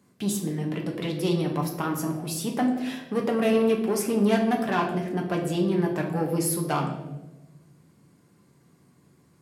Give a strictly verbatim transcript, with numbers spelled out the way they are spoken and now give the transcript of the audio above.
Письменное предупреждение повстанцам-хуситам в этом районе после неоднократных нападений на торговые суда.